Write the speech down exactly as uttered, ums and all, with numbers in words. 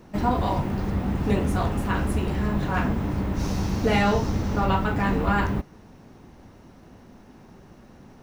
เข้าออกหนึ่ง สอง สาม สี่ ห้าครั้งแล้วเรารับประกันว่า